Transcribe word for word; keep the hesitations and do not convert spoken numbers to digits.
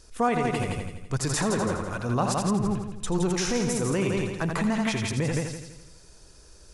Friday came, but a telegram at the last moment told of trains delayed and connections missed.